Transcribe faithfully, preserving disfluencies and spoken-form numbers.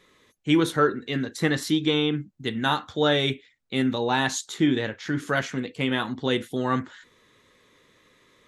He was hurt in the Tennessee game, did not play in the last two. They had a true freshman that came out and played for him.